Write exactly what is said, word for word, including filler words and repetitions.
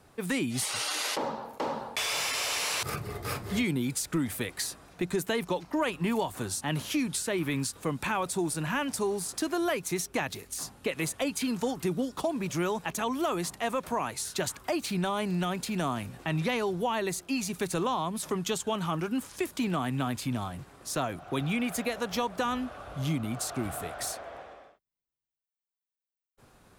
of these, you need Screwfix, because they've got great new offers and huge savings from power tools and hand tools to the latest gadgets. Get this eighteen volt DeWalt combi drill at our lowest ever price, just eighty-nine ninety-nine, and Yale wireless Easy Fit alarms from just one hundred fifty-nine ninety-nine. So, when you need to get the job done, you need Screwfix.